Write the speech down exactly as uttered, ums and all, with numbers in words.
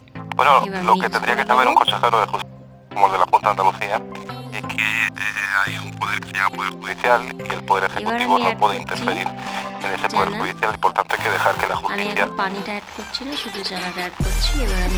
Bueno, lo que tendría que saber un consejero de justicia como de la Junta de Andalucía es que eh, hay un poder que se llama Poder Judicial y el Poder Ejecutivo no puede interferir en ese Poder Judicial y por tanto hay que dejar que la justicia